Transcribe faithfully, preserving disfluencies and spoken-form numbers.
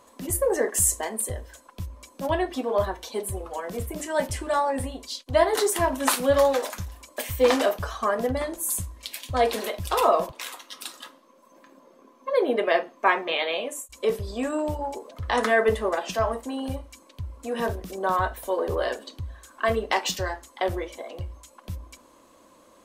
These things are expensive. No wonder people don't have kids anymore. These things are like two dollars each. Then I just have this little thing of condiments. Like, oh, I didn't need to buy, buy mayonnaise. If you have never been to a restaurant with me, you have not fully lived. I need extra everything.